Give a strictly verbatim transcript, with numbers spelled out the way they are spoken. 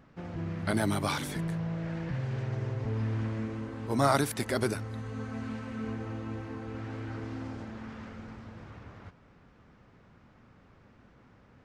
أنا ما بعرفك وما عرفتك أبداً.